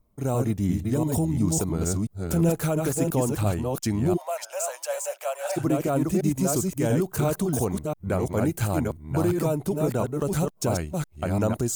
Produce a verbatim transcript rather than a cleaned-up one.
ราวดีๆย่อมคงอยู่เสมอธนาคารกสิกรไทยจึงมุ่งมั่นและใส่ใจในการให้บริการที่ดีที่สุดแก่ลูกค้าทุกคนดังปณิธานบริการทุกระดับประทับใจอันนำไป